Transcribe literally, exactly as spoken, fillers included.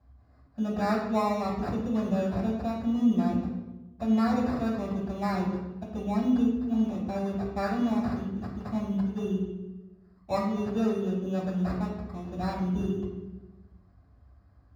On the dark wall opposite the window cut across the moonlight, the light circled with the light of the one good candle by which Father Massey was pretending to read, or he was really looking over his spectacles at Adam Bede.